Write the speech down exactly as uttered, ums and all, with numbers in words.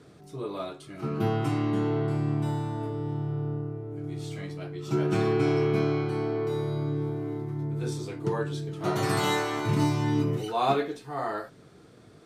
It's a little out of tune. Maybe the strings might be stretched. But this is a gorgeous guitar. A lot of guitar.